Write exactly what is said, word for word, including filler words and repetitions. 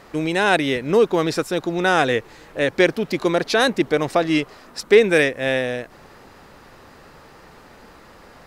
Luminarie, noi come amministrazione comunale, eh, per tutti i commercianti, per non fargli spendere eh,